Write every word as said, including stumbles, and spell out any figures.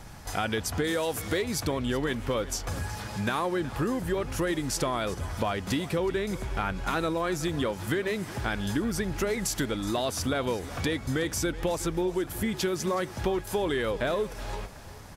And it's payoff based on your inputs. Now improve your trading style by decoding and analyzing your winning and losing trades to the last level. Tick makes it possible with features like Portfolio, Health,